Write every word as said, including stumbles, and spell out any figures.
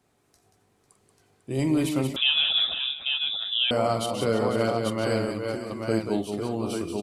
The Englishman asked Sarah about the man who people's illnesses.